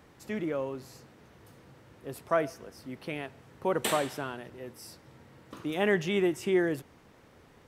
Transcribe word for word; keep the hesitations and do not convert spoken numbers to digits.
studios is priceless. You can't put a price on it. It's the energy that's here is